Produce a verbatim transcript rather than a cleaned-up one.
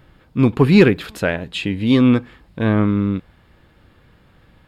ну, повірить в це, чи він ем,